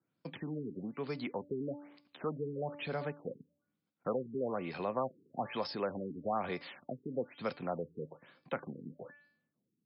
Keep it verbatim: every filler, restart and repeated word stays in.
Přijmul k výpovědi o tom, co dělala včera večer. Rozbila jí hlava a šla si lehnout záhy, asi ve čtvrt na deset. Tak mimo.